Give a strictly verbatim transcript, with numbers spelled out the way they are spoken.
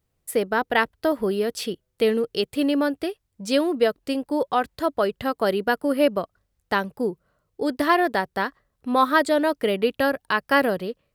ସେବା ପ୍ରାପ୍ତ ହୋଇଅଛି, ତେଣୁ ଏଥିନିମନ୍ତେ ଯେଉଁ ବ୍ୟକ୍ତିଙ୍କୁ ଅର୍ଥ ପୈଠ କରିବାକୁ ହେବ, ତାଙ୍କୁ ଉଧାରଦାତା ମହାଜନ କ୍ରେଡିଟର୍ ଆକାରରେ